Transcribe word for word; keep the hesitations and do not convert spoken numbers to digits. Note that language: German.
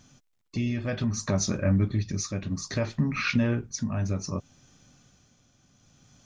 Die Rettungsgasse ermöglicht es Rettungskräften, schnell zum Einsatz